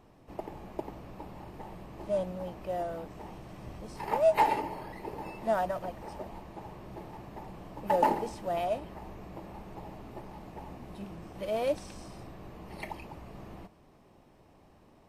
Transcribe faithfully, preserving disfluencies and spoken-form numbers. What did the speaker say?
Then we go this way. No, I don't like this way. We go this way. Do this.